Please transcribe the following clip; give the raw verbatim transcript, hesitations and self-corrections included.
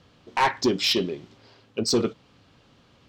active shimming. And so the